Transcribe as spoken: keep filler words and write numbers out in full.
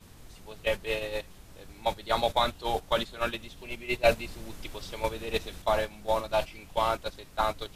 si potrebbe, eh, mo vediamo quanto, quali sono le disponibilità di tutti, possiamo vedere se fare un buono da cinquanta, settanta,